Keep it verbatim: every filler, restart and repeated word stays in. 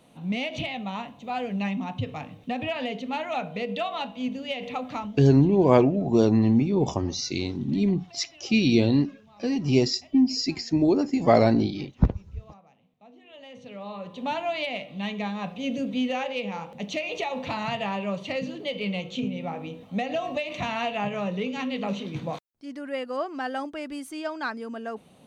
النور ugar n mya u xemsin n yimttekkiyen ara d-yasen seg tmura tiberraniyin.